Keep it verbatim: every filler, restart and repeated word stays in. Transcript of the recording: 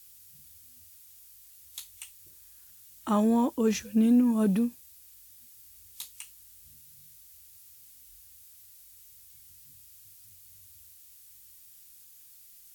Àwọn oṣù nínú ọdún.